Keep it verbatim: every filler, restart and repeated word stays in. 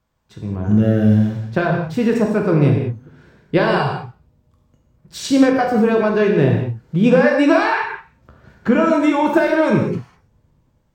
정말. 네. 자, 치즈 찹쌀떡님. 야, 치맥 같은 소리하고 앉아있네. 니가 해, 니가? 그러는 니 옷 스타일은